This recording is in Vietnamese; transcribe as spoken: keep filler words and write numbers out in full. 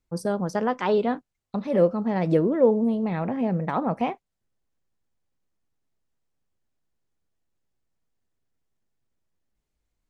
màu sơn, màu xanh lá cây đó, ông thấy được không, hay là giữ luôn nguyên màu đó, hay là mình đổi màu khác?